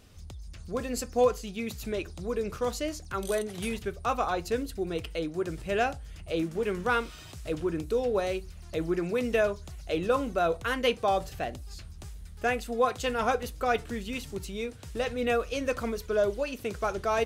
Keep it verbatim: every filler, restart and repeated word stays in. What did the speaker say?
Wooden supports are used to make wooden crosses, and when used with other items will make a wooden pillar, a wooden ramp, a wooden doorway, a wooden window, a longbow and a barbed fence. Thanks for watching. I hope this guide proves useful to you. Let me know in the comments below what you think about the guide.